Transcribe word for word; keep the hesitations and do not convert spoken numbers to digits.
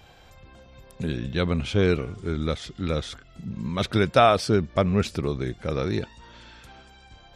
eh, ya van a ser eh, las, las mascletas, eh, pan nuestro de cada día.